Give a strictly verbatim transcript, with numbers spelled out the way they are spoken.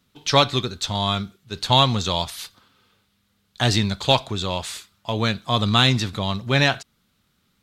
Tried to look at the time. The time was off, as in the clock was off. I went, oh, the mains have gone. Went out